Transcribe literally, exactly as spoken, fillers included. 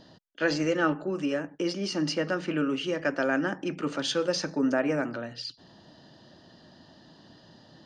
Resident a Alcúdia, és llicenciat en Filologia Catalana i professor de secundària d'anglès.